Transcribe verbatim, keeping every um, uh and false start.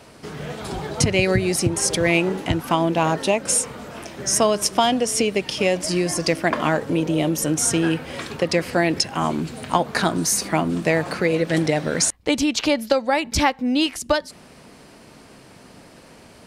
Today we're using string and found objects. So it's fun to see the kids use the different art mediums and see the different um, outcomes from their creative endeavors. They teach kids the right techniques, but